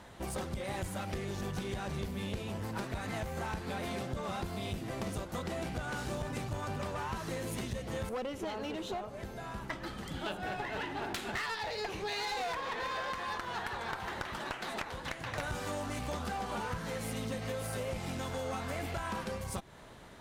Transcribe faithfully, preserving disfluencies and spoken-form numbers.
Só quer saber judiar de mim. A carne é fraca e eu tô afim. Só tô tentando me controlar desse jeito. What is it, leadership? Tentando me controlar desse jeito, eu sei que não vou aguentar. Só